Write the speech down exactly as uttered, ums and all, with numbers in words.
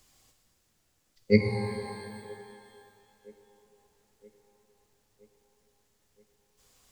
एक